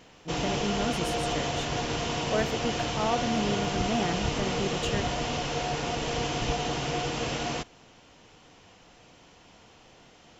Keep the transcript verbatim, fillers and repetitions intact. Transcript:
then it be Moses' church. Or if it be called in the name of a man, then it be the church.